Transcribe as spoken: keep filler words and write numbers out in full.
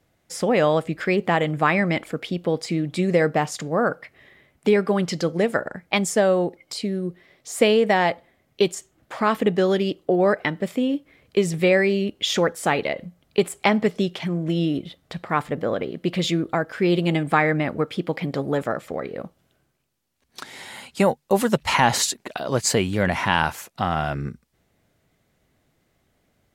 soil, if you create that environment for people to do their best work, they're going to deliver. And so to say that it's profitability or empathy is very short-sighted. It's empathy can lead to profitability because you are creating an environment where people can deliver for you. You know, over the past, uh, let's say, year and a half, um,